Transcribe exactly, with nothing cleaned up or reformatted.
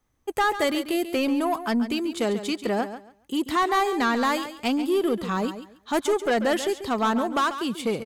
પિતા તરીકે તેમનું અંતિમ ચલચિત્ર ઇથાનાઈ નાલાઈ એન્ગિરુથાઈ હજુ પ્રદર્શિત થવાનું બાકી છે.